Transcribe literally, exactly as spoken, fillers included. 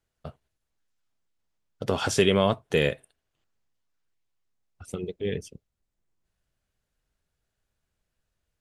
あと走り回って遊んでくれるでしょ。